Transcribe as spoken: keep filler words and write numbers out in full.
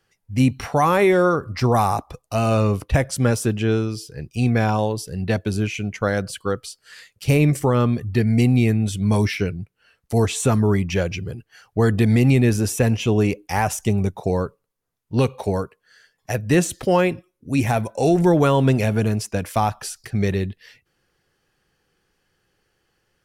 The prior drop of text messages and emails and deposition transcripts came from Dominion's motion for summary judgment, where Dominion is essentially asking the court, look, court, at this point, we have overwhelming evidence that Fox committed